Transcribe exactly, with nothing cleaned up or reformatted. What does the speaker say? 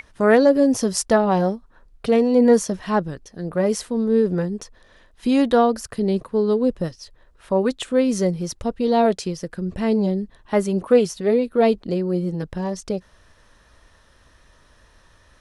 For elegance of style, cleanliness of habit, and graceful movement, few dogs can equal the Whippet, for which reason his popularity as a companion has increased very greatly within the past decade.